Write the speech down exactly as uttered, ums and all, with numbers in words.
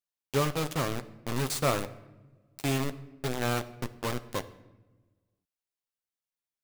John Valjean, on his side, seemed to have but one thought.